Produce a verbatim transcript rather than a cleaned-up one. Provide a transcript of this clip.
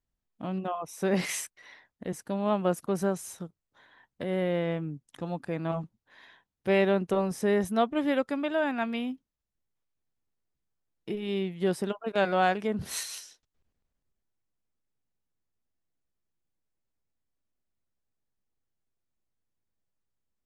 Oh, no sé, es, es como ambas cosas, em, como que no. Pero entonces, no, prefiero que me lo den a mí y yo se lo regalo a alguien.